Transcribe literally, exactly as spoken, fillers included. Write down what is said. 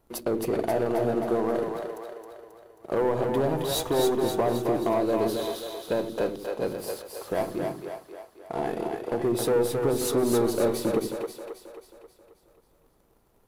It's okay, I don't know how to go right. Oh, do I have to scroll with this bottom thing? Oh, that is, that, that, that is crappy. Alright, okay, so if you press swim mouse X, you get...